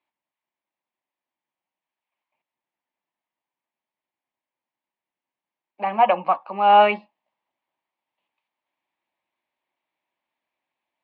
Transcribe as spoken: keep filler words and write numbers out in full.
Đang nói động vật không ơi?